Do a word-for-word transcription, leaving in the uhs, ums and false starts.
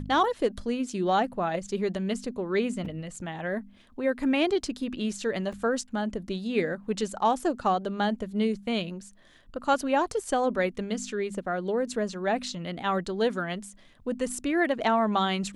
Now if it please you likewise to hear the mystical reason in this matter, we are commanded to keep Easter in the first month of the year, which is also called the month of new things, because we ought to celebrate the mysteries of our Lord's resurrection and our deliverance with the spirit of our minds